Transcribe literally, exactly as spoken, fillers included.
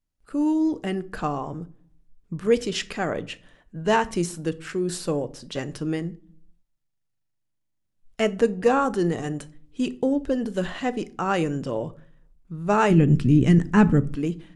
Cool and calm. British courage. That is the true sort, gentlemen. At the garden end, he opened the heavy iron door, violently and abruptly,